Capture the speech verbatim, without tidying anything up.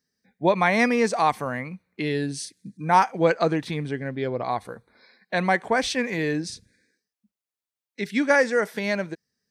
What Miami is offering is not what other teams are going to be able to offer. And my question is, if you guys are a fan of the